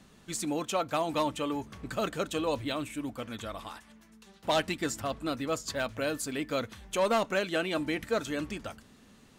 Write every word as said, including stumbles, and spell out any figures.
इसी मोर्चा गांव गांव चलो घर घर चलो अभियान शुरू करने जा रहा है। पार्टी के स्थापना दिवस छह अप्रैल से लेकर चौदह अप्रैल यानी अंबेडकर जयंती तक